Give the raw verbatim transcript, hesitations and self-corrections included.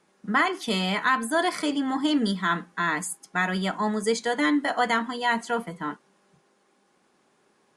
بلکه ابزار خیلی مهمی هم است برای آموزش دادن به آدم‌های اطرافتان.